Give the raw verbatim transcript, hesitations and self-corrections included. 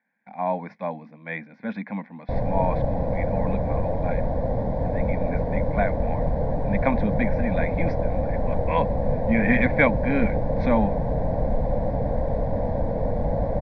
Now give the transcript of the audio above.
I always thought was amazing, especially coming from a small school being overlooked my whole life. And they gave me this big platform. And they come to a big city like Houston, like, oh, you know, it, it felt good. So